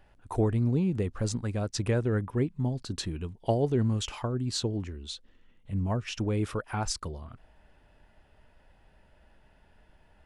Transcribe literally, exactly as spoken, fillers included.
Accordingly, they presently got together a great multitude of all their most hardy soldiers, and marched away for Ascalon.